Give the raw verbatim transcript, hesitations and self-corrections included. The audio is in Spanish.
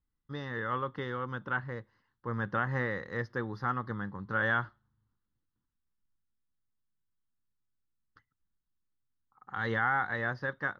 Mire, yo lo que yo me traje, pues me traje este gusano que me encontré allá, allá, allá cerca.